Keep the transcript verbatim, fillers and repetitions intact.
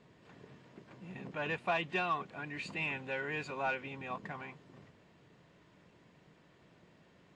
And, but if I don't, understand there is a lot of email coming.